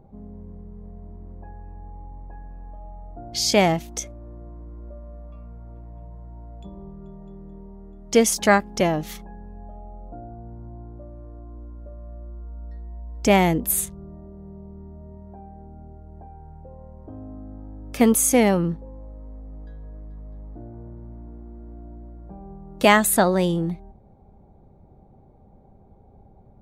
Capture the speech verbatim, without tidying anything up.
Shift. Destructive. Dense. Consume. Gasoline.